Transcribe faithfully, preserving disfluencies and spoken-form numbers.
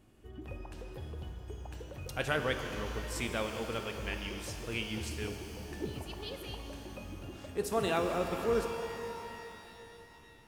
I tried right-clicking real quick to see if that would open up like menus, like it used to. Easy peasy. It's funny, I, I, before this...